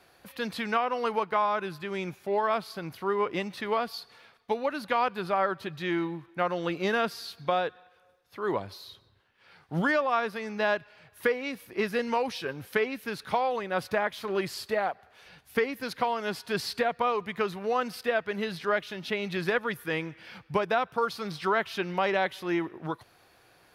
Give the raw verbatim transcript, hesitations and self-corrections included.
into not only what God is doing for us and through into us, but what does God desire to do not only in us, but through us? Realizing that faith is in motion. Faith is calling us to actually step. Faith is calling us to step out, because one step in his direction changes everything, but that person's direction might actually require